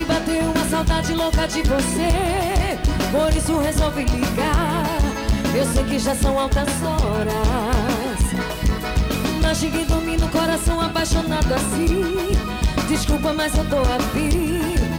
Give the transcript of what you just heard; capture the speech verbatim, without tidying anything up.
Bateu uma saudade louca de você, por isso resolvi ligar. Eu sei que já são altas horas, mas cheguei dormindo, coração apaixonado assim. Desculpa, mas eu tô a fim.